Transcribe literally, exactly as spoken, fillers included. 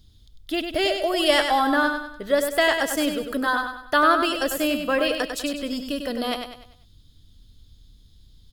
किट्ठे होइयै औना रस्तै असें रुकना तां बी असें बड़े अच्छे तरीके कन्नै